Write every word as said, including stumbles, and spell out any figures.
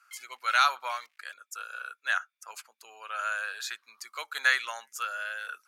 Het is natuurlijk ook bij Rabobank en het, uh, nou ja, het hoofdkantoor uh, zit natuurlijk ook in Nederland. Uh,